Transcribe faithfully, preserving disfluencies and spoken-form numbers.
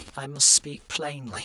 I must speak plainly.